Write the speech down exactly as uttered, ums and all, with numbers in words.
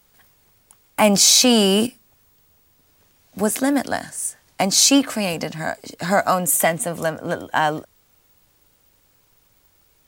And she was limitless. And she created her, her own sense of lim- uh,